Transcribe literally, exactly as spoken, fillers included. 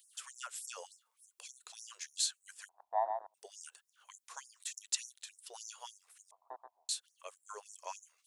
who are not filled by the quandaries with their blood are prone to detect and fly home from the of early autumn.